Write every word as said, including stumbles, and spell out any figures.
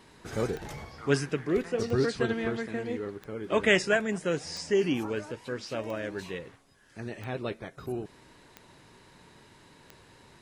Coded. Was it the Brutes that the were the Brutes first were enemy, the first ever, enemy you ever coded? Okay, so that means the city was the first level I ever did. And it had like that cool...